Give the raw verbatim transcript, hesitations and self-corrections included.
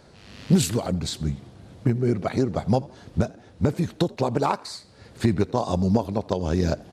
نزلوا على النسبيه، مين ما يربح يربح، ما ما, ما فيك تطلع، بالعكس في بطاقه ممغنطه وهي